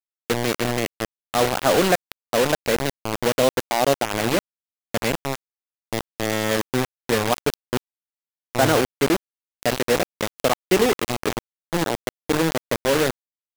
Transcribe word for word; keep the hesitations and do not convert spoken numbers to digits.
ان ان او هقول لك هقول لك كأن الموضوع دوت اتعرض عليا، تمام، زوج واحده فانا قلت له خلي بالك، شرحت له ان